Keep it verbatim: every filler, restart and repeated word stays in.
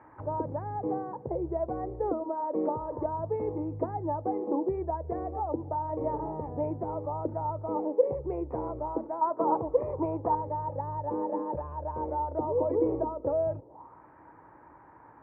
Callada y llevando marco, ya viví caña, en tu vida te acompaña. Mi toco roco, mi toco roco, mi taga ra ra ra ra ra ra ra, olvídate.